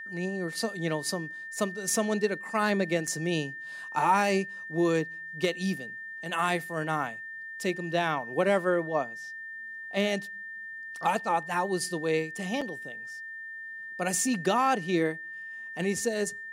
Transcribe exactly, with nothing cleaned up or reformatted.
me, or so, you know, some some someone did a crime against me, I would get even, an eye for an eye, take them down, whatever it was. And I thought that was the way to handle things. But I see God here, and he says,